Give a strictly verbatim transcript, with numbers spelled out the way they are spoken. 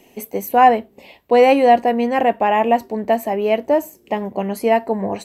esté suave. Puede ayudar también a reparar las puntas abiertas, tan conocida como